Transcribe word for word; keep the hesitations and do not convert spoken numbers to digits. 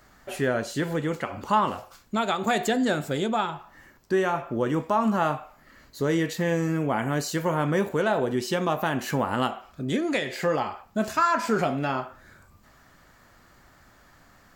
去啊，媳妇就长胖了。那赶快减减肥吧。对呀，我就帮他。所以趁晚上媳妇还没回来，我就先把饭吃完了。您给吃了，那他吃什么呢？